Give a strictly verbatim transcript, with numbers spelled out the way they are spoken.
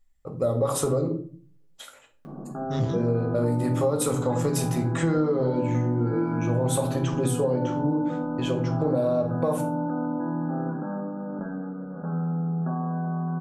bah, Barcelone, Mhm. euh, avec des potes, sauf qu'en fait, c'était que euh, du. Euh, genre, on sortait tous les soirs et tout. Et genre, du coup, on n'a pas